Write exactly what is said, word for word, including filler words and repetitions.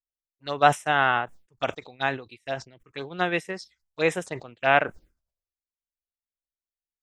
no vas a toparte con algo quizás, ¿no? Porque algunas veces puedes hasta encontrar